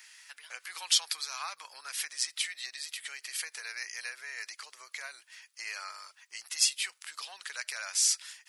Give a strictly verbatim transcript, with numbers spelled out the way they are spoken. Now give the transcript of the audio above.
La plus grande chanteuse arabe, on a fait des études, il y a des études qui ont été faites, elle avait, elle avait des cordes vocales et, un, et une tessiture plus grande que la calasse.